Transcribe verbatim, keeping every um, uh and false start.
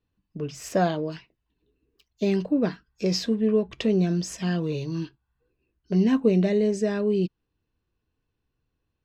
buli ssaawa. Enkuba esuubirwa okutonnya mu ssaawa emu. Mu nnaku endala eza wiiki